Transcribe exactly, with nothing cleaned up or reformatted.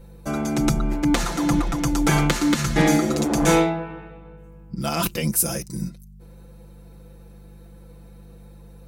Nachdenkseiten.